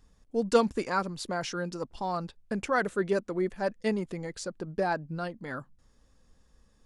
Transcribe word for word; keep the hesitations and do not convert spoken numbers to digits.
We'll dump the Atom Smasher into the pond and try to forget that we've had anything except a bad nightmare.